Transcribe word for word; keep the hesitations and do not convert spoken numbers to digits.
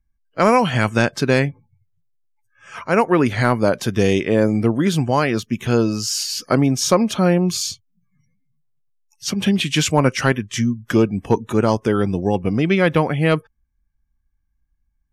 And I don't have that today. I don't really have that today, and the reason why is because, I mean, sometimes, sometimes you just want to try to do good and put good out there in the world, but maybe I don't have